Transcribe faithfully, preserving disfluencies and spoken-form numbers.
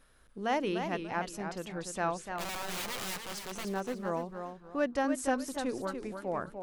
Letty had absented herself, and was another girl who had done substitute work before.